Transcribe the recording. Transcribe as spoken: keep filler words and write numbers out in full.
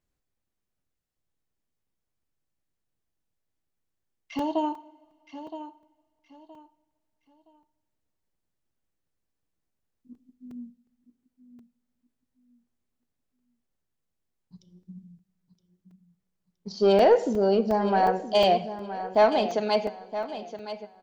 Cara, cara, cara, cara. Jesus amado. É, realmente, mas realmente, mas